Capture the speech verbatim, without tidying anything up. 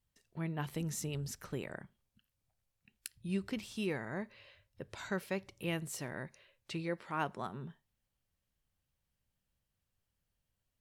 where nothing seems clear. You could hear the perfect answer to your problem